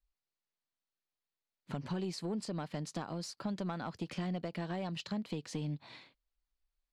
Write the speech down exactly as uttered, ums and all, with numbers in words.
Von Pollys Wohnzimmerfenster aus konnte man auch die kleine Bäckerei am Strandweg sehen.